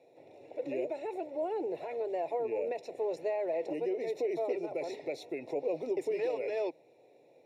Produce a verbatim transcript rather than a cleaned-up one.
But yeah. Labour haven't won. Hang on there. Horrible yeah. metaphors there, Ed. Yeah, he's put, he's put in the best, best spin problem. It's nil nil.